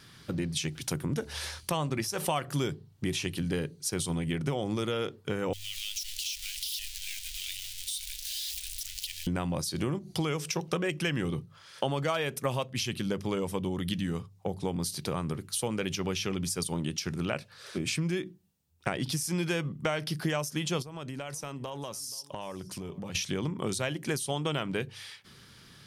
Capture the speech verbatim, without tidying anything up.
edecek bir takımdı. Thunder ise farklı bir şekilde sezona girdi. Onlara e, bahsediyorum. Playoff çok da beklemiyordu. Ama gayet rahat bir şekilde playoff'a doğru gidiyor Oklahoma City Thunder. Son derece başarılı bir sezon geçirdiler. Şimdi yani ikisini de belki kıyaslayacağız ama dilersen Dallas ağırlıklı başlayalım. Özellikle son dönemde